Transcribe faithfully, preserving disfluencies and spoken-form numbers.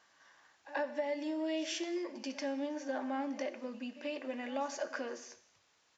A valuation determines the amount that will be paid when a loss occurs